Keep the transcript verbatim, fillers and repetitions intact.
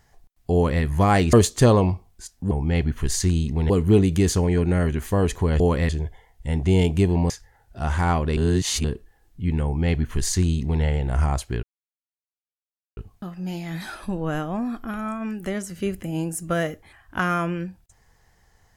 or advice, first tell them, well, maybe proceed when what really gets on your nerves, the first question or action, and then give them a, a how they should, you know, maybe proceed when they're in the hospital. Oh man, well, um, there's a few things, but um,